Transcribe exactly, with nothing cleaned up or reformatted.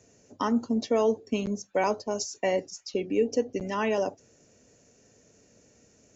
Uncontrolled things brought us a distributed denial of